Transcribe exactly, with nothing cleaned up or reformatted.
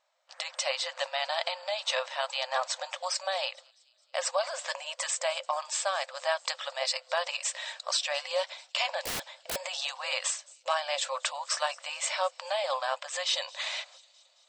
dictated the manner and nature of how the announcement was made, as well as the need to stay on side with our diplomatic buddies, Australia, Canada, and the U S. Bilateral talks like these help nail our position.